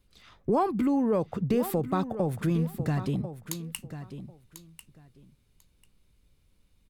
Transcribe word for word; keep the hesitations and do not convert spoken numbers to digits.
One blue rock dey for back of green garden.